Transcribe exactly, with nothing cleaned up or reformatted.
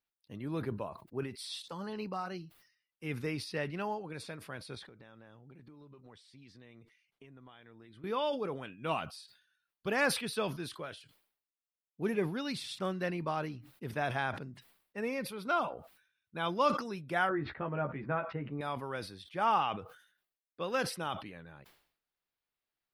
and you look at Buck, would it stun anybody if they said, you know what, we're going to send Francisco down now. We're going to do a little bit more seasoning in the minor leagues. We all would have went nuts. But ask yourself this question. Would it have really stunned anybody if that happened? And the answer is no. Now, luckily, Gary's coming up. He's not taking Alvarez's job. But let's not be naive.